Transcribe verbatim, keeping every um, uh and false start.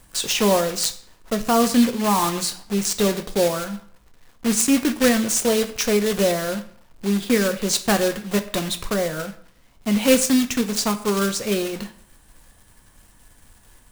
shores. Her thousand wrongs we still deplore. We see the grim slave trader there, we hear his fettered victim's prayer, and hasten to the sufferer's aid.